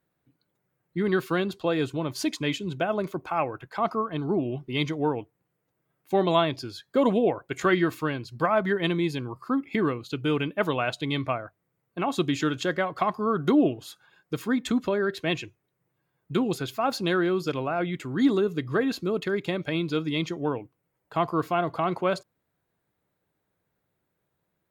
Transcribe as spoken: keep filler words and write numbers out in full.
You and your friends play as one of six nations battling for power to conquer and rule the ancient world. Form alliances, go to war, betray your friends, bribe your enemies, and recruit heroes to build an everlasting empire. And also be sure to check out Conqueror Duels, the free two-player expansion. Duels has five scenarios that allow you to relive the greatest military campaigns of the ancient world. Conqueror Final Conquest